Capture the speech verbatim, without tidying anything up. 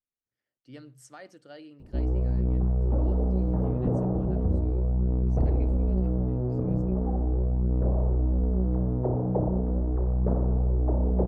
Die haben zwei zu drei gegen die Kreisliga-Agenten verloren, die, die wir letzte Woche dann noch so ein bisschen angefeuert haben.